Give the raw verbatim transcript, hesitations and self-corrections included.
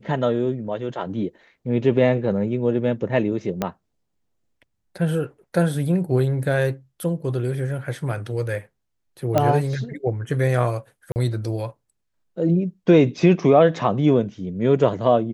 看到有羽毛球场地，因为这边可能英国这边不太流行吧。但是但是英国应该中国的留学生还是蛮多的诶，就我觉得啊，应该比是，我们这边要容易得多。呃，一对，其实主要是场地问题，没有找到一